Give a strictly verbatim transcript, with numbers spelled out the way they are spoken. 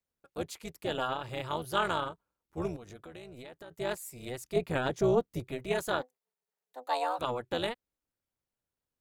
अचकीत केलां हें हांव जाणां, पूण म्हजेकडेन येता त्या सी.एस.के. खेळाच्यो तिकेटी आसात. तुका येवंक आवडटलें?